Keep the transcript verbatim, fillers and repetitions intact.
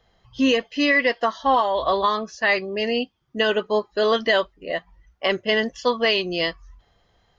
He appeared at the Hall alongside many notable Philadelphia and Pennsylvania